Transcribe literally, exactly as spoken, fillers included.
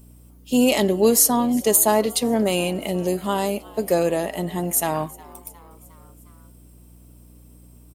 He and Wusong decided to remain in Luhai Pagoda in Hangzhou.